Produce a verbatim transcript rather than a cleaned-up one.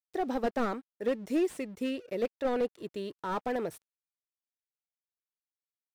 अत्र भवतां ऋद्धि सिद्धि इलेक्ट्रानिक् इति आपणमस्ति।